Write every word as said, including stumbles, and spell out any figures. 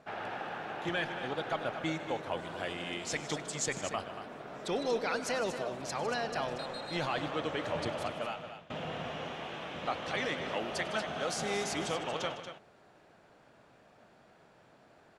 Kim， 你覺得今日邊個球員係星中之星咁啊？祖奧簡些路防守咧就呢下應該都俾球證罰㗎啦。嗱，睇嚟球證咧有些少想攞張。